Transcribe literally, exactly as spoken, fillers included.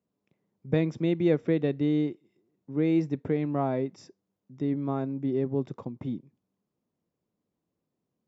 banks may be afraid that they raise the prime rates they man be able to compete